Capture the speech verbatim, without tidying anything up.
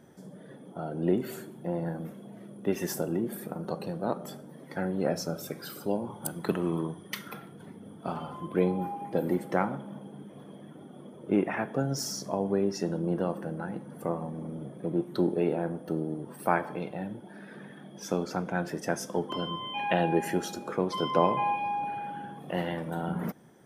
uh, lift, and this is the lift I'm talking about. Currently as a sixth floor, I'm going to uh, bring the lift down. It happens always in the middle of the night, from maybe two A M to five A M So sometimes it just open and refuse to close the door, and uh,